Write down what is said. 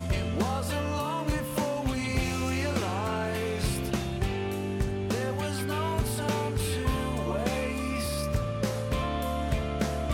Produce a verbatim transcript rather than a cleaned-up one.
It wasn't long before we realized there was no time to